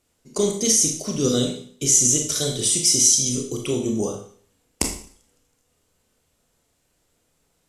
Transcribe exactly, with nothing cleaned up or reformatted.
Comptez ses coups de rein et ses étreintes successives autour du bois.